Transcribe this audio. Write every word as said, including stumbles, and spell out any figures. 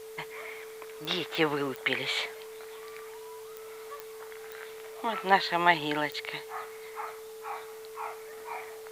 Дети вылупились. Вот наша могилочка.